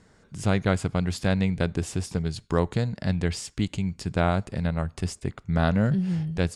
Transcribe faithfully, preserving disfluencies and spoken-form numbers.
zeitgeist of understanding that the system is broken, and they're speaking to that in an artistic manner mm-hmm. that's